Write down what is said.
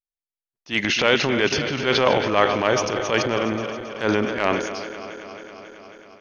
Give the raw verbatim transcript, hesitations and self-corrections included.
Die Gestaltung der Titelblätter oblag meist der Zeichnerin Helen Ernst.